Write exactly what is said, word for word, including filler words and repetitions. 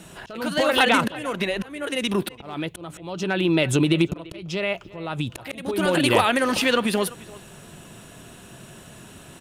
Cosa devo fare? Dammi un ordine, dammi un ordine di brutto. Allora metto una fumogena lì in mezzo, mi devi proteggere con la vita. Che ne butto un'altra di qua, almeno non ci vedono più, siamo...